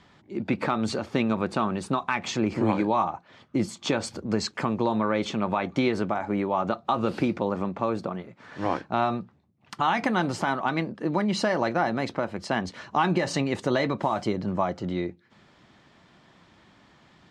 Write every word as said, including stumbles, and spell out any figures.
it becomes a thing of its own. It's not actually who right. you are. It's just this conglomeration of ideas about who you are that other people have imposed on you. Right. Um, I can understand. I mean, when you say it like that, it makes perfect sense. I'm guessing if the Labour Party had invited you,